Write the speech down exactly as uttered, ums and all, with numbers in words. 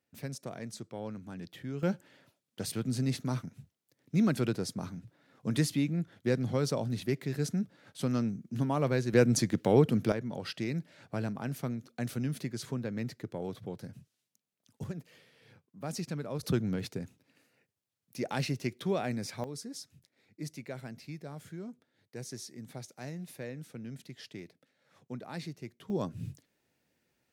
ein Fenster einzubauen und mal eine Türe. Das würden sie nicht machen. Niemand würde das machen. Und deswegen werden Häuser auch nicht weggerissen, sondern normalerweise werden sie gebaut und bleiben auch stehen, weil am Anfang ein vernünftiges Fundament gebaut wurde. Und was ich damit ausdrücken möchte, die Architektur eines Hauses ist die Garantie dafür, dass es in fast allen Fällen vernünftig steht. Und Architektur